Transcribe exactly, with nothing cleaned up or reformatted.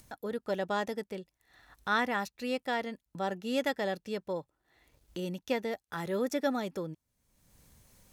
ഒരു കൊലപാതകത്തിൽ ആ രാഷ്ട്രീയക്കാരൻ വർഗീയത കലർത്തിയപ്പോ എനിക്കത് അരോചകമായി തോന്നി.